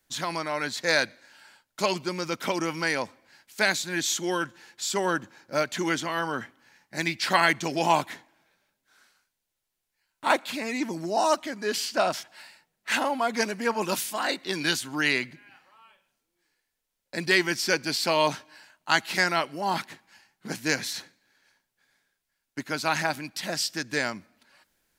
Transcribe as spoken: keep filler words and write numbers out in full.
his helmet on his head, clothed him with a coat of mail, fastened his sword, sword uh, to his armor, and he tried to walk. I can't even walk in this stuff. How am I going to be able to fight in this rig? And David said to Saul, I cannot walk with this because I haven't tested them.